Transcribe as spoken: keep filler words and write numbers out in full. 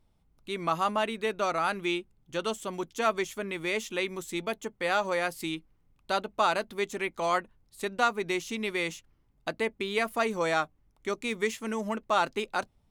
ਕਿ ਮਹਾਮਾਰੀ ਦੇ ਦੌਰਾਨ ਵੀ ਜਦੋਂ ਸਮੁੱਚਾ ਵਿਸ਼ਵ ਨਿਵੇਸ਼ ਲਈ ਮੁਸੀਬਤ 'ਚ ਪਿਆ ਹੋਇਆ ਸੀ, ਤਦ ਭਾਰਤ ਵਿੱਚ ਰਿਕਾਰਡ ਸਿੱਧਾ ਵਿਦੇਸ਼ੀ ਨਿਵੇਸ਼ ਅਤੇ ਪੀ ਐੱਫ ਆਈ ਹੋਇਆ ਕਿਉਂਕਿ ਵਿਸ਼ਵ ਨੂੰ ਹੁਣ ਭਾਰਤੀ ਅਰਥ